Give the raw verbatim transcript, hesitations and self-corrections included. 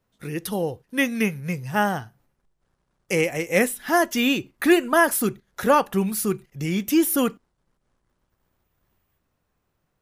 หรือโทรหนึ่งหนึ่งหนึ่งห้า เอ ไอ เอส ห้าจี คลื่นมากสุดครอบคลุมสุดดีที่สุด